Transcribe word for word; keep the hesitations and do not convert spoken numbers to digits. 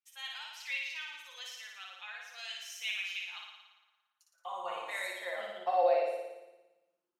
Is that up? Strange Town was the listener vote. Ours was San Myshuno. Always. Very true. Mm-hmm. Always.